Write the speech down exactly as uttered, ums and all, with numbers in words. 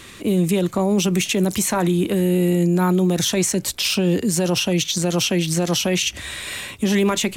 wielką, żebyście napisali na numer sześćset trzy zero sześć zero sześć zero sześć. Jeżeli macie jakieś